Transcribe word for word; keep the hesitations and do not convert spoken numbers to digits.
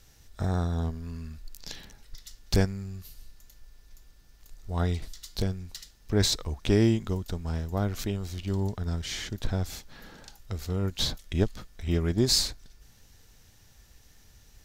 um, then why then press OK, go to my wireframe view, and I should have a word. Yep, here it is.